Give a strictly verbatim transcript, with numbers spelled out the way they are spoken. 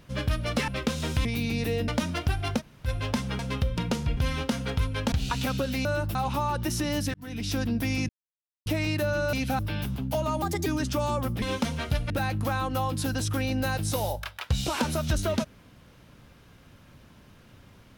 beating. I can't believe how hard this is. It really shouldn't be catered. All I want to do is draw a background onto the screen, that's all. Perhaps I've just over